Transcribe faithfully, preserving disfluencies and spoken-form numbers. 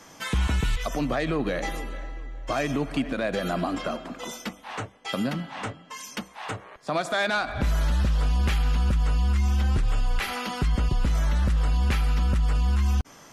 अपन भाई लोग है, भाई लोग की तरह रहना मांगता अपन को, समझा ना? समझता है ना?